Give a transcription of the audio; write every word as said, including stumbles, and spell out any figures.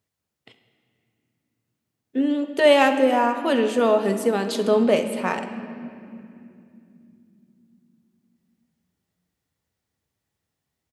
嗯，对呀对呀，或者说我很喜欢吃东北菜。